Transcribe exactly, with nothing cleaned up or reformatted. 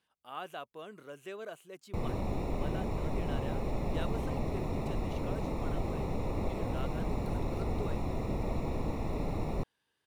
आज आपण रजेवर असल्याची माहिती मला न देणाऱ्या व्यावसायिक व्यक्तीच्या निष्काळजीपणामुळे मी रागाने गदगदतोय.